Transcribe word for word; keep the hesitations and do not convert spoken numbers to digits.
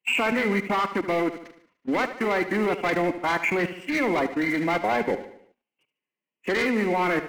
Sunday we talked about what do I do if I don't actually feel like reading my Bible. Today we want to